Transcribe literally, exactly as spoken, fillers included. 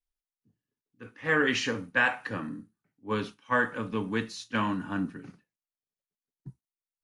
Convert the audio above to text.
The parish of Batcombe was part of the Whitstone Hundred.